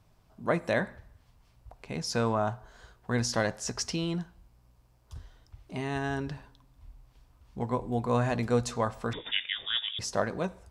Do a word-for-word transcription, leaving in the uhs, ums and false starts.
right there. Okay, so uh, we're going to start at sixteen, and we'll go, we'll go ahead and go to our first we start it with.